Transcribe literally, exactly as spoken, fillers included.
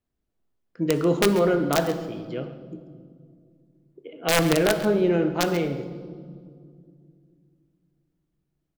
근데 그 호르몬은 낮에 쓰이죠. 아, 멜라토닌은 밤에